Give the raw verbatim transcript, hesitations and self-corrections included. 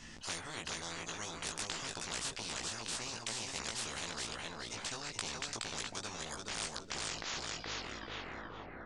I hurried along the road at the top of my speed without saying anything else for Henry, Henry, until I came to the point where the more, the more,